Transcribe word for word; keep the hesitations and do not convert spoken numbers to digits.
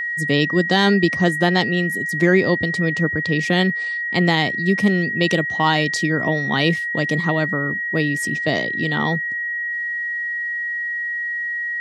vague with them, because then that means it's very open to interpretation and that you can make it apply to your own life, like in however way you see fit, you know?